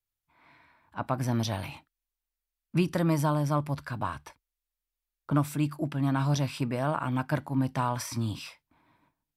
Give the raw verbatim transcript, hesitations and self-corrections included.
A pak zemřeli. Vítr mi zalezal pod kabát. Knoflík úplně nahoře chyběl a na krku mi tál sníh.